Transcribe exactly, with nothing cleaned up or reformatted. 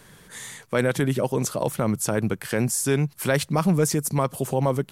weil natürlich auch unsere Aufnahmezeiten begrenzt sind. Vielleicht machen wir es jetzt mal pro forma wirklich